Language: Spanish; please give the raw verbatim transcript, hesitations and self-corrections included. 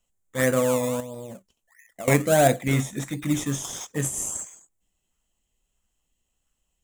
Pero ahorita Chris, es que Chris es, es